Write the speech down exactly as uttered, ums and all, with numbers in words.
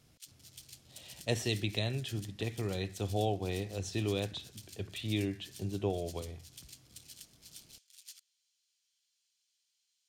As they began to decorate the hallway, a silhouette appeared in the doorway.